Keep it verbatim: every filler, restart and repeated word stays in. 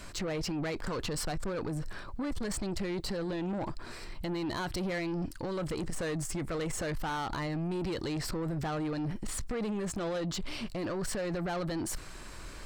perpetuating rape culture, so I thought it was worth listening to to learn more. And then after hearing all of the episodes you've released so far, I immediately saw the value in spreading this knowledge and also the relevance